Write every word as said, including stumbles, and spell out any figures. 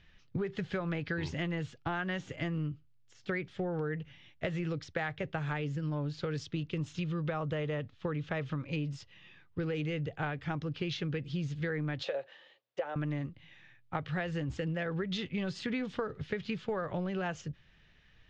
with the filmmakers mm. and as honest and straightforward as he looks back at the highs and lows, so to speak. And Steve Rubell died at forty-five from AIDS-related uh, complication, but he's very much a dominant uh, presence. And the original, you know, Studio fifty-four only lasted